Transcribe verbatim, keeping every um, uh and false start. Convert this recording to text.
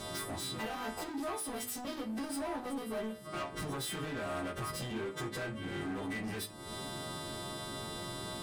Alors à combien sont estimés les besoins en bénévoles? Alors pour assurer la, la partie euh, totale de l'organisation